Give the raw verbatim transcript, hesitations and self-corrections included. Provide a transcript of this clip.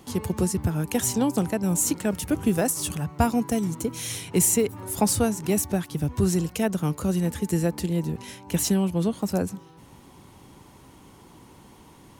qui est proposé par Car Silence dans le cadre d'un cycle un petit peu plus vaste sur la parentalité. Et c'est Françoise Gaspard qui va poser le cadre, hein, coordinatrice des ateliers de Car Silence. Bonjour Françoise.